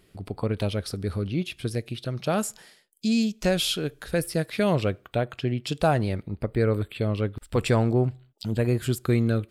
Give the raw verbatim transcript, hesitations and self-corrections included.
po korytarzach sobie chodzić przez jakiś tam czas. I też kwestia książek, tak, czyli czytanie papierowych książek w pociągu, tak jak wszystko inne,